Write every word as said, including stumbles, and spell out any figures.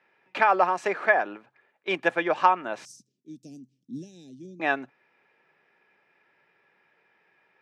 kallar han sig själv inte för Johannes utan lärjungen.